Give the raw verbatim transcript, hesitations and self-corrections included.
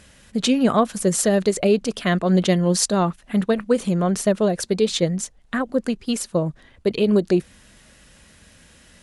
The junior officer served as aide-de-camp on the general's staff and went with him on several expeditions, outwardly peaceful, but inwardly